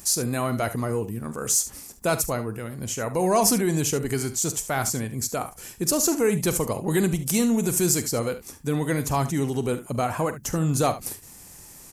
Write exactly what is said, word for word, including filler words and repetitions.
So now I'm back in my old universe. That's why we're doing this show. But we're also doing this show because it's just fascinating stuff. It's also very difficult. We're going to begin with the physics of it. Then we're going to talk to you a little bit about how it turns up